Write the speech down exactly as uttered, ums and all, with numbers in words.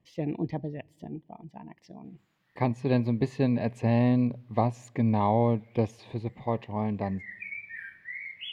ein bisschen unterbesetzt sind bei unseren Aktionen. Kannst du denn so ein bisschen erzählen, was genau das für Supportrollen dann